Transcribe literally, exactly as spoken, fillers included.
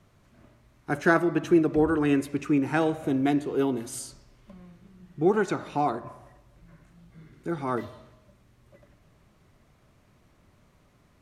I've traveled between the borderlands between health and mental illness. Borders are hard. They're hard.